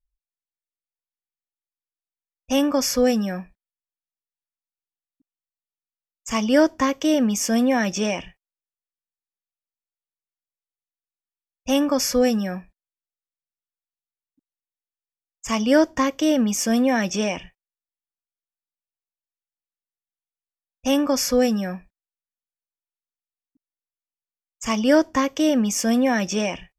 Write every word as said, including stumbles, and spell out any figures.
Tengo sueño. Salió Take en mi sueño ayer. Tengo sueño. Salió Take en mi sueño ayer. Tengo sueño. Salió Take en mi sueño ayer.